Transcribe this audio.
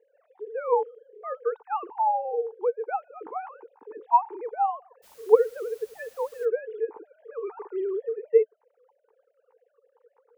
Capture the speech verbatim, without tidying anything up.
So, our first town hall was about Duck Island and talking about what are some of the potential interventions that would help you in the state.